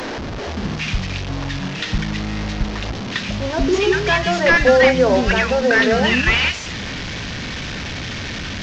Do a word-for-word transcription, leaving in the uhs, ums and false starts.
Si no tienes caldo de pollo o caldo de res,